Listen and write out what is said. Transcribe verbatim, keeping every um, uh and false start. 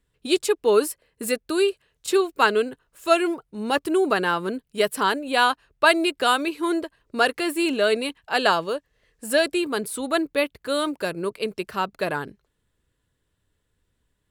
یہِ چھُ پوٚز زِ تُہۍ چھِو پنُن فرم متنوع بناوُن یژھان یا پننہِ کامہِ ہُنٛد مرکزی لٲنہِ علاوٕ ذٲتی منصوبن پٮ۪ٹھ کٲم کرنُک انتخاب کران۔